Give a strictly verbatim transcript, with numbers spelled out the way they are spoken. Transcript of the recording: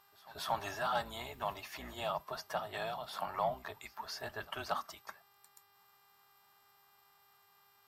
Ce sont des araignées dont les filières postérieures sont longues et possèdent deux articles.